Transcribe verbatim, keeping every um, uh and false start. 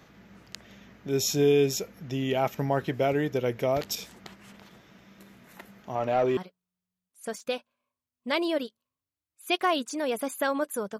This is the aftermarket battery that I got on Ali. そして何より世界一の優しさを持つ男